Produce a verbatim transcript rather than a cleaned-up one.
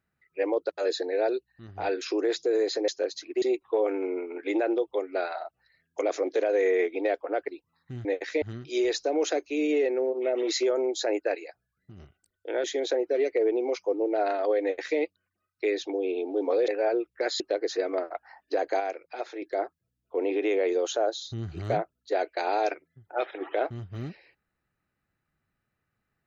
remota de Senegal, uh-huh. al sureste de Senegal, con, lindando con la, con la frontera de Guinea-Conakry. Uh-huh. Y estamos aquí en una misión sanitaria. Uh-huh. Una misión sanitaria que venimos con una O N G que es muy, muy moderna, casita, que se llama Yakar África, con Y y dos As, uh-huh. y K, Yakar África. Uh-huh.